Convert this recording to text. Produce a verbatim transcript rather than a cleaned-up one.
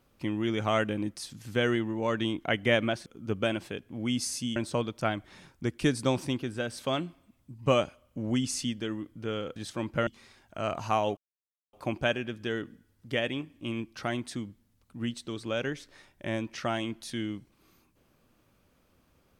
working really hard, and it's very rewarding. I get mass- the benefit. We see parents all the time. The kids don't think it's as fun, but we see the the just from parents uh, how competitive they're getting in trying to reach those letters and trying to